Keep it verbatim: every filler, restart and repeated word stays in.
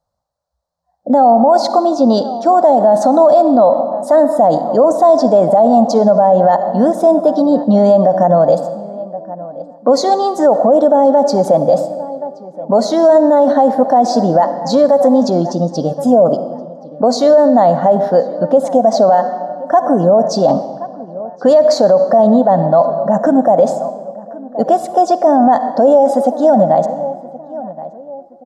なお、申し込み時に兄弟がその園のさんさい、よんさい児で在園中の場合は優先的に入園が可能です。募集人数を超える場合は抽選です。募集案内配布開始日はじゅうがつにじゅういちにち月曜日。募集案内配布受付場所は各幼稚園、区役所ろっかいにばんの学務課です。受付時間は問い合わせ先をお願いします。